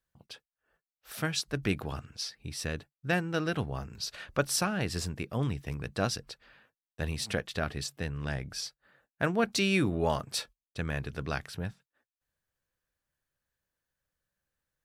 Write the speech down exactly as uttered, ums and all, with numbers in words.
"First the big ones," he said, "then the little ones. But size isn't the only thing that does it." Then he stretched out his thin legs. "And what do you want?" demanded the blacksmith.